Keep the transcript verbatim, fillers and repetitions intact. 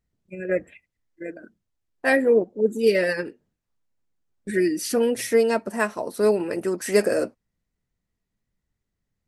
应该是吃的，但是我估计就是生吃应该不太好，所以我们就直接给它